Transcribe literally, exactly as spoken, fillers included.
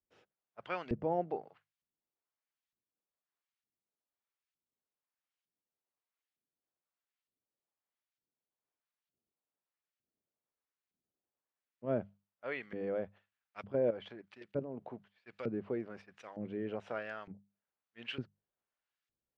Après, on n'est pas en bon. Ouais. Ah oui, mais ouais. Après, euh, je sais- t'es pas dans le couple, tu sais pas, des fois ils ont essayé de s'arranger, j'en sais rien. Bon. Mais une chose.